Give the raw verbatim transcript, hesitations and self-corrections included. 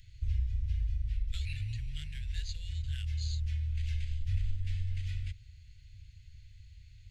Welcome to Under This Old House.